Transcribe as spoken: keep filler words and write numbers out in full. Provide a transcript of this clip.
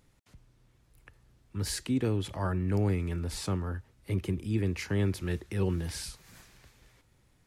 Mosquitoes are annoying in the summer and can even transmit illness.